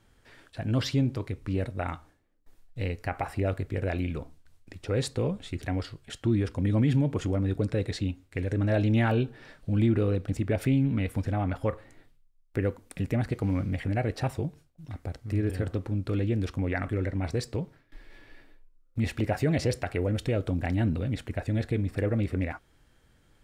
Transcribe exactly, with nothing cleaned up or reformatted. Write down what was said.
O sea, no siento que pierda eh, capacidad o que pierda el hilo. Dicho esto, si hiciéramos estudios conmigo mismo, pues igual me doy cuenta de que sí, que leer de manera lineal un libro de principio a fin me funcionaba mejor. Pero el tema es que como me genera rechazo, a partir de cierto punto leyendo, es como ya no quiero leer más de esto. Mi explicación es esta, que igual me estoy autoengañando, ¿eh? Mi explicación es que mi cerebro me dice, mira,